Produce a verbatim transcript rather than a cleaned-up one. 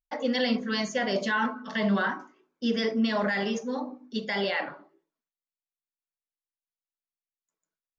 tiene la influencia de Jean Renoir y del neorrealismo italiano.